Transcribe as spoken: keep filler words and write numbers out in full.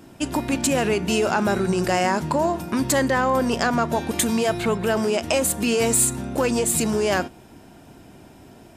kupitia redio ama runinga yako, mtandaoni ama kwa kutumia programu ya S B S kwenye simu yako.